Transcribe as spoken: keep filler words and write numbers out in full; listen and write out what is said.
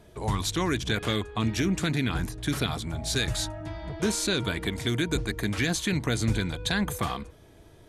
Oil Storage Depot on June twenty-ninth, two thousand six. This survey concluded that the congestion present in the tank farm